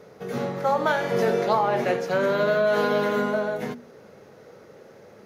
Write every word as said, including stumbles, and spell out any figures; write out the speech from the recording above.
เพราะมันจะคอยแต่เธอ